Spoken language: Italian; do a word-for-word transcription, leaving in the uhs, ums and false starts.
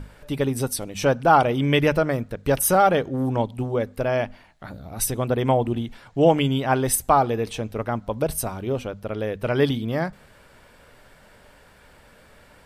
verticalizzazione, cioè dare immediatamente, piazzare uno, due, tre, a seconda dei moduli, uomini alle spalle del centrocampo avversario, cioè tra le, tra le linee,